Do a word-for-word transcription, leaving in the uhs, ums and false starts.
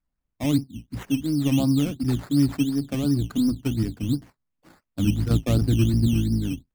Ama istediğin zaman da iletişime geçebilecek kadar yakınlıkta bir yakınlık. Hani güzel tarif edebildim mi bilmiyorum.